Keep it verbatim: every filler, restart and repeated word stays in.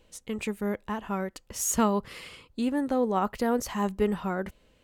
introvert at heart. So even though lockdowns have been hard